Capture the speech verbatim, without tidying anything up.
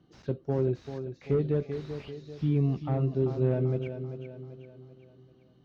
The police cadet came under the measure.